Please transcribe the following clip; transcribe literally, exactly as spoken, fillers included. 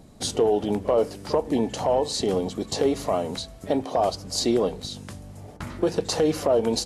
Installed in both drop-in tile ceilings with T-frames and plastered ceilings. With a T-frame installed